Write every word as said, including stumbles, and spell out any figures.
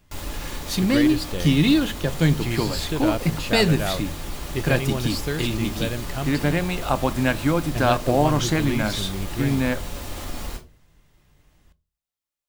Σημαίνει κυρίως, και αυτό είναι το πιο βασικό, εκπαίδευση κρατική ελληνική. Κύριε Περέμη, από την αρχαιότητα ο όρος Έλληνας είναι